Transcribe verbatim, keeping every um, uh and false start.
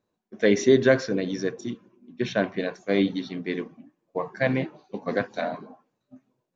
Rutayisire Jackson yagize ati “Ibyo shampiyona twayigejeje imbere kuwa Kane no kuwa Gatanu.